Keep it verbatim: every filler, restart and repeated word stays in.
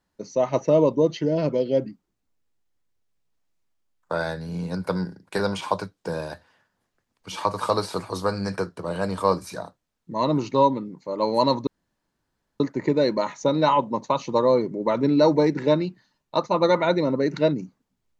الصراحه حاسس ما اضمنش لا هبقى غني. فيعني انت م- كده مش حاطط آه، مش حاطط خالص في الحسبان ان انت تبقى غني خالص يعني. ما انا مش ضامن، فلو انا فضلت كده يبقى احسن لي اقعد ما ادفعش ضرايب، وبعدين لو بقيت غني ادفع ضرايب عادي، ما انا بقيت غني.